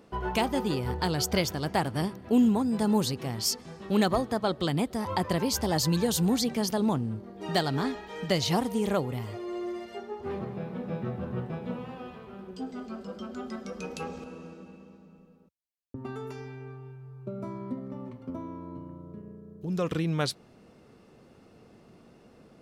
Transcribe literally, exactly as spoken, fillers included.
Cada dia, a les tres de la tarda, un món de músiques. Una volta pel planeta a través de les millors músiques del món. De la mà de Jordi Roura. Un dels ritmes